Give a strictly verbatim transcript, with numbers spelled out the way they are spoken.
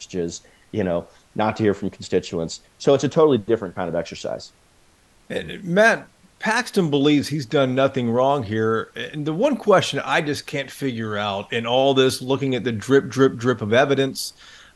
messages, you know, not to hear from constituents. So it's a totally different kind of exercise. And Matt, Paxton believes he's done nothing wrong here. And the one question I just can't figure out in all this, looking at the drip, drip, drip of evidence,